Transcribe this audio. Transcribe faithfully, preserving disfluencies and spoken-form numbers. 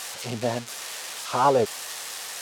Amen. Hallelujah.